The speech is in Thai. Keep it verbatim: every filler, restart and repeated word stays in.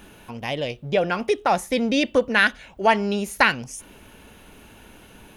ได้เลยเดี๋ยวน้องติดต่อซินดี้ปุ๊บนะวันนี้สั่ง